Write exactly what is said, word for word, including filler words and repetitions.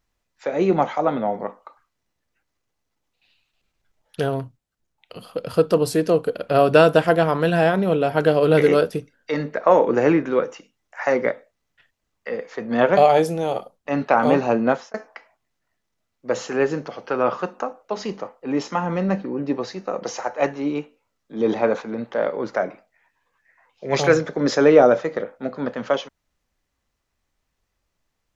في أي مرحلة من عمرك. اه، خ- خطة بسيطة وك... اه ده ده حاجة هعملها يعني ولا حاجة هقولها إيه، دلوقتي؟ أنت أه قولها لي دلوقتي حاجة آه، في اه، دماغك، عايزني. أنت اه. عاملها لنفسك، بس لازم تحط لها خطة بسيطة، اللي يسمعها منك يقول دي بسيطة بس هتأدي إيه للهدف اللي أنت قلت عليه. ومش لازم اه. تكون مثالية على فكرة، ممكن ما تنفعش.